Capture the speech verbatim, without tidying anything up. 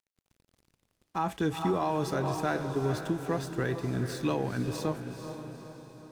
After a few hours I decided it was too frustrating and slow and the soft